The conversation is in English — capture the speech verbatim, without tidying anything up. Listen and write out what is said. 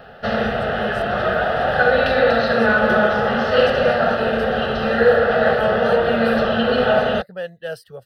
Recommend us to a